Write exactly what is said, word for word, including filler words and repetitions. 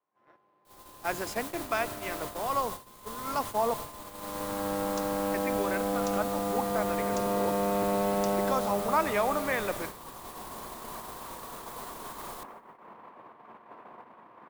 As a centre back நீ அந்த பாலை ஃபுல்லாக ஃபாலோ ஐ திங்க் ஒரு இடத்துல கண்ணு மூட்டான்னு நினைக்கிறேன். பிகாஸ் அவங்களால எவனுமே இல்லை பேர்